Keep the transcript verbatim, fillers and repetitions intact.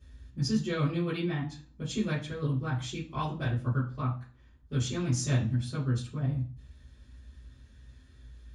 Missus Joe knew what he meant, but she liked her little black sheep all the better for her pluck, though she only said in her soberest way,